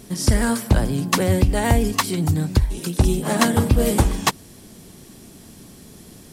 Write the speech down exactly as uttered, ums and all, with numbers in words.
Myself, I bet like you know, he get out of way.